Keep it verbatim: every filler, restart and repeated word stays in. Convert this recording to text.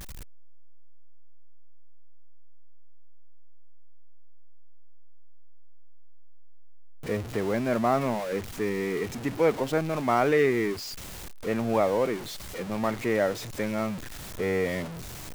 Este, bueno, hermano, este, este tipo de cosas normales en los jugadores. Es normal que a veces tengan eh,